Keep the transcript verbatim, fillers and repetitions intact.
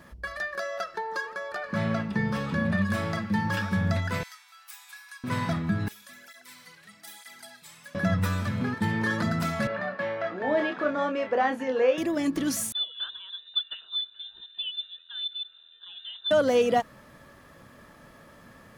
O único nome brasileiro entre os Oleira.